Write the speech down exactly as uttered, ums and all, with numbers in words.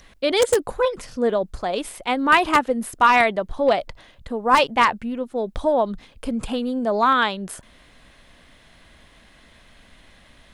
It is a quaint little place and might have inspired the poet to write that beautiful poem containing the lines,